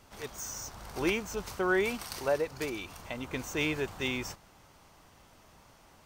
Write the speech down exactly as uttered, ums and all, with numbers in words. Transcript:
It's leaves of three, let it be. And you can see that these